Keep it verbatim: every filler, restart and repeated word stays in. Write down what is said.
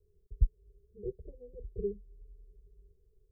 Липка номер три.